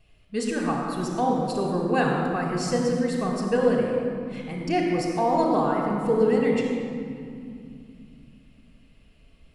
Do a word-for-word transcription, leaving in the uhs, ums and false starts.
Mister Hobbs was almost overwhelmed by his sense of responsibility, and Dick was all alive and full of energy.